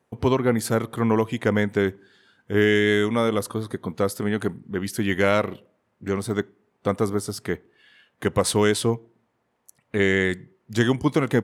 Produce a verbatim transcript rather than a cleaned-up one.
No puedo organizar cronológicamente. Eh, una de las cosas que contaste, Miño, que me viste llegar, yo no sé de tantas veces que, que pasó eso. Eh, llegué a un punto en el que